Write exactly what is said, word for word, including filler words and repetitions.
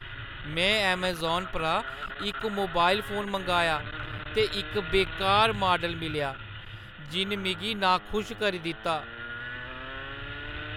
में अमेज़ान परा इक मोबाइल फोन मंगाया ते इक बेकार माडल मिलेआ जिन मिगी नाखुश करी दित्ता।